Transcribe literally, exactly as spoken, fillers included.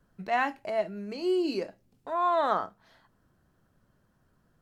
Back at me. Uh.